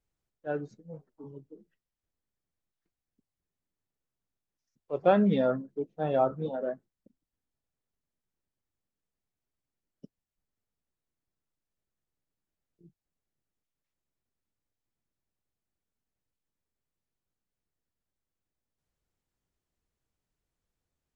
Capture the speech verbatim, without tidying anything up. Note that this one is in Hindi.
पता नहीं यार, मुझे इतना याद नहीं आ रहा है।